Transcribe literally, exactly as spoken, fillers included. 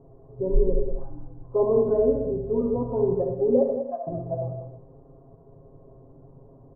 Acción directa. Common Rail Biturbo con Intercooler y catalizador.